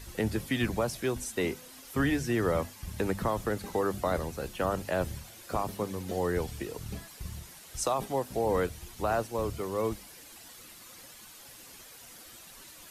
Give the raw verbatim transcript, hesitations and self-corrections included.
and defeated Westfield State three to zero in the conference quarterfinals at John F. Coughlin Memorial Field. Sophomore forward Laszlo Dorogi